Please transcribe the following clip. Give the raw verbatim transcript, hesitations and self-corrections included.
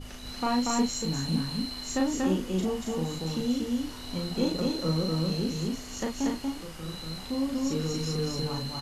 five six nine, seven eight eight four T, and date of birth is second two zero zero one.